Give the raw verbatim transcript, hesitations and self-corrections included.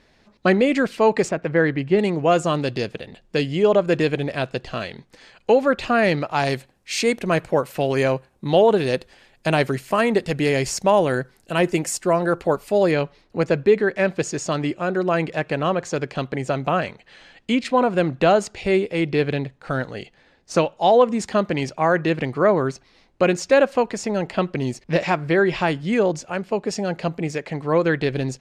My major focus at the very beginning was on the dividend, the yield of the dividend at the time. Over time, I've shaped my portfolio, molded it, and I've refined it to be a smaller and I think stronger portfolio with a bigger emphasis on the underlying economics of the companies I'm buying. Each one of them does pay a dividend currently. So all of these companies are dividend growers, but instead of focusing on companies that have very high yields, I'm focusing on companies that can grow their dividends